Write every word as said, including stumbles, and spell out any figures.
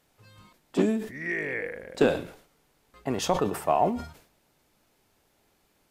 Du, ten. En in solche gevallen